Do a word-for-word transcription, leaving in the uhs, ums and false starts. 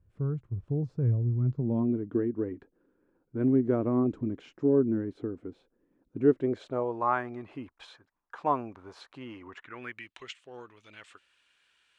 First, with full sail, we went along at a great rate. Then we got on to an extraordinary surface, the drifting snow lying in heaps. It clung to the ski, which could only be pushed forward with an effort.